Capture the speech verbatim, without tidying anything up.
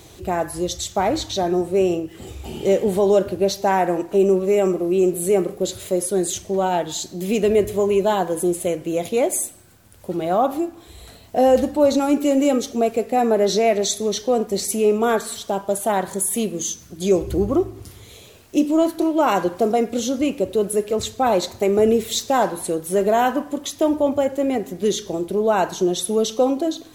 Estes pais que já não veem eh, o valor que gastaram em novembro e em dezembro com as refeições escolares devidamente validadas em sede de I R S, como é óbvio. Uh, depois não entendemos como é que a Câmara gera as suas contas se em março está a passar recibos de outubro. E, por outro lado, também prejudica todos aqueles pais que têm manifestado o seu desagrado porque estão completamente descontrolados nas suas contas